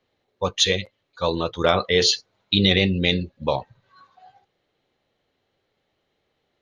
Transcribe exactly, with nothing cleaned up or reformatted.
Pot ser que el natural és inherentment bo.